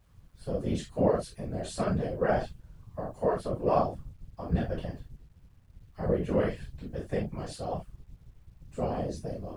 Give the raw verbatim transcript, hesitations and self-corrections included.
So these courts in their Sunday rest are courts of love, omnipotent. I rejoice to bethink myself, dry as they look.